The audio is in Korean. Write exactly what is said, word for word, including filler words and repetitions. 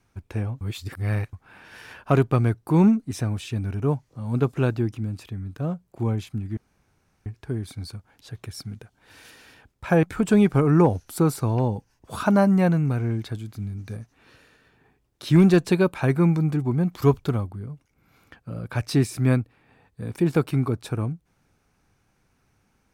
같아요. 오에스티가 하룻밤의 꿈 이상우 씨의 노래로 원더풀 라디오 김현철입니다. 구월 십육일 토요일 순서 시작했습니다. 팔 표정이 별로 없어서 화났냐는 말을 자주 듣는데 기운 자체가 밝은 분들 보면 부럽더라고요. 어, 같이 있으면 필터 킨 것처럼